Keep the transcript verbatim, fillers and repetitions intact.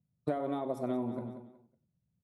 O sea, no va a pasar nunca.